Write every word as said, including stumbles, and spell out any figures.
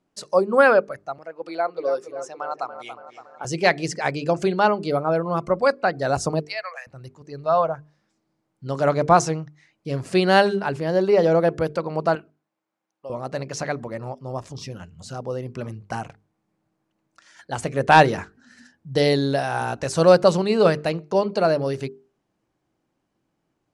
Hoy nueve, pues estamos recopilando lo del fin de semana también. Así que aquí, aquí confirmaron que iban a haber unas propuestas, ya las sometieron, las están discutiendo ahora. No creo que pasen. Y en final, al final del día, yo creo que el proyecto como tal lo van a tener que sacar porque no, no va a funcionar, no se va a poder implementar. La secretaria del uh, Tesoro de Estados Unidos está en contra de modificar